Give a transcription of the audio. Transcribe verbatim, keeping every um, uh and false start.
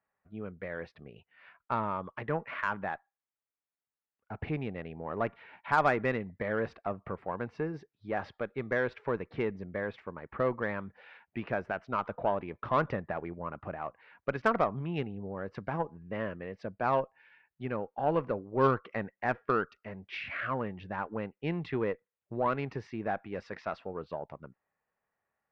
You embarrassed me. Um, I don't have that opinion anymore. Like, have I been embarrassed of performances? Yes, but embarrassed for the kids, embarrassed for my program, because that's not the quality of content that we want to put out. But it's not about me anymore. It's about them. And it's about, you know, all of the work and effort and challenge that went into it, wanting to see that be a successful result on them.